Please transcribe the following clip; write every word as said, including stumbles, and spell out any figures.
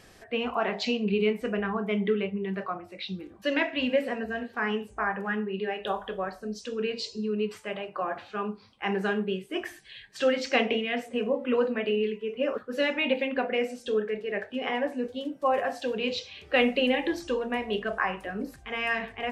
हैं और अच्छे इंग्रेडिएंट्स से बना हो, then do let me know in the comment section below. So in my previous Amazon finds part one video, I talked about some storage units that I got from Amazon Basics. Storage containers थे वो cloth material के थे, उसमें मैं अपने different कपड़े ऐसे store करके रखती हूँ. And I was looking for a storage container to store my makeup items, and I and I